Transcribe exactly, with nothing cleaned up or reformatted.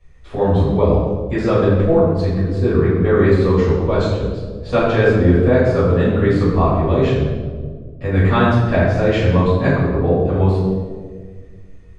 forms of wealth, is of importance in considering various social questions, such as the effects of an increase of population, and the kinds of taxation most equitable and most